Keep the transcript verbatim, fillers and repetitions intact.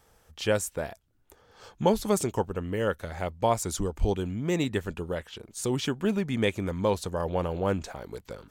Just that. Most of us in corporate America have bosses who are pulled in many different directions, so we should really be making the most of our one-on-one time with them.